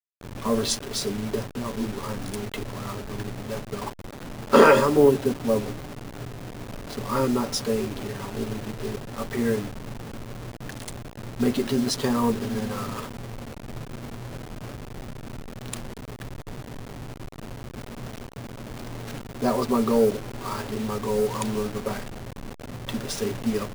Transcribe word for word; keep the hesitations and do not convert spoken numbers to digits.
harvest some death bell. Ooh, I'm way too far out of the death bell. I'm only fifth level, so I'm not staying here. I really need to get up here and make it to this town, and then uh, that was my goal. I did my goal. I'm going to go back to the safety of